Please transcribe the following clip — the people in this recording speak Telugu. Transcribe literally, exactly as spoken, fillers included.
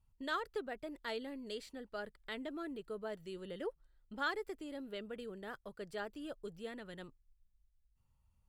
North button island national park Andaman Nicobar దీవులలో భారత తీరం వెంబడి ఉన్న ఒక జాతీయ ఉద్యానవనం.